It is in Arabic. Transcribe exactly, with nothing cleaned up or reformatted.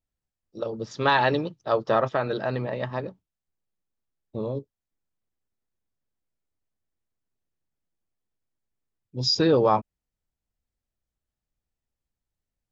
لو بتسمعي انمي او تعرفي عن الانمي اي حاجه. تمام. بصي هو عم-